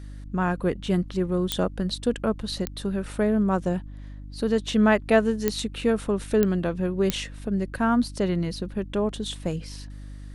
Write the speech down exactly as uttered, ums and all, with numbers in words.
Margaret gently rose up and stood opposite to her frail mother, so that she might gather the secure fulfillment of her wish from the calm steadiness of her daughter's face.